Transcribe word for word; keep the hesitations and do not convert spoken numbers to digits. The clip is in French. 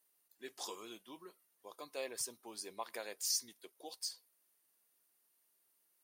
L'épreuve de double voit quant à elle s'imposer Margaret Smith Court.